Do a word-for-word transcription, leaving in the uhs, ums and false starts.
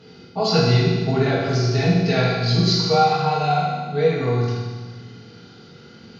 Außerdem wurde er Präsident der Susquehanna Railroad.